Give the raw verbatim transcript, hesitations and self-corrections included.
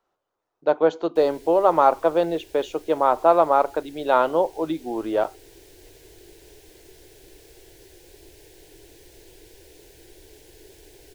Da questo tempo la Marca venne spesso chiamata la Marca di Milano o Liguria.